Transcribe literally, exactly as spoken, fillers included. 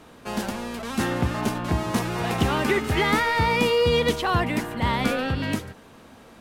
A chartered flight, a chartered flight.